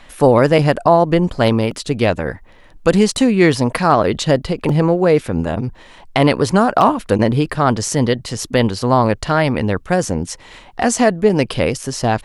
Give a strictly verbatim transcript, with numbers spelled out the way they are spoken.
for they had all been playmates together. But his two years in college had taken him away from them, and it was not often that he condescended to spend as long a time in their presence as had been the case this afternoon.